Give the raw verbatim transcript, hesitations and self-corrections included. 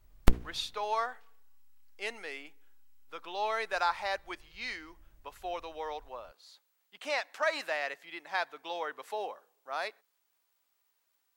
Restore in me the glory that I had with you before the world was. You can't pray that if you didn't have the glory before, right?